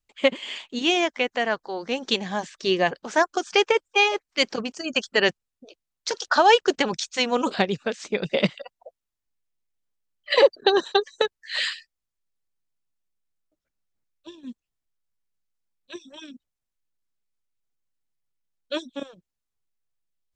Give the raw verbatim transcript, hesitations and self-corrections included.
家焼けたら、こう、元気なハスキーが、お散歩連れてってって飛びついてきたら、ちょっと可愛くてもきついものがありますよね。うん、うん、うん、うん、うん。